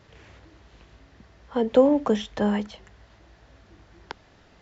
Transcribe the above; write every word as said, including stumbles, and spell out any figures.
а долго ждать